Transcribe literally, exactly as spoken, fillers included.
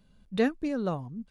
Don't be alarmed.